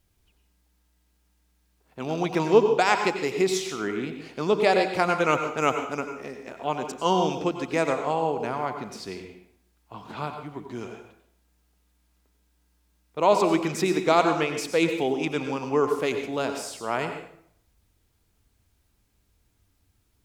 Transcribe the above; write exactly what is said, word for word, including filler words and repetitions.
And when we can look back at the history and look at it kind of in a, in a, in a, on its own, put together, oh, now I can see, oh, God, you were good. But also we can see that God remains faithful even when we're faithless, right?